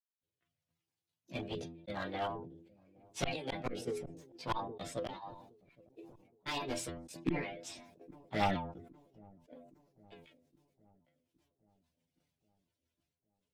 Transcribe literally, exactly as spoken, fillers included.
and they did not know. So in that verse is told us about, I am the Spirit. Um,